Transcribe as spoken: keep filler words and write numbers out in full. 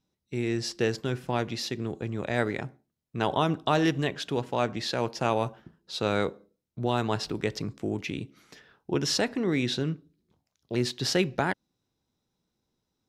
is there's no five G signal in your area. Now, I'm, I live next to a five G cell tower, so why am I still getting four G? Well, the second reason is to save battery.